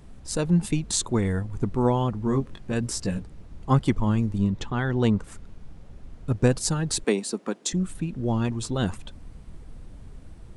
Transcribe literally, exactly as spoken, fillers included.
seven feet square with a broad roped bedstead occupying the entire length. A bedside space of but two feet wide was left.